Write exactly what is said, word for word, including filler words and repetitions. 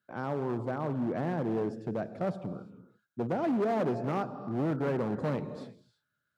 our value add is to that customer. The value add is not we're great on claims.